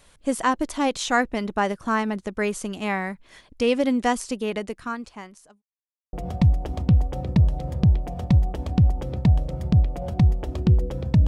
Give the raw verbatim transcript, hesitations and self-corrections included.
His appetite sharpened by the climb and the bracing air, David investigated the contents of